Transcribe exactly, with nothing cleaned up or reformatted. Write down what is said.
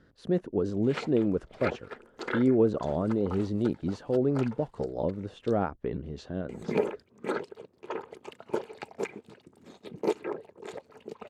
Smith was listening with pleasure. He was on his knees, holding the buckle of the strap in his hands.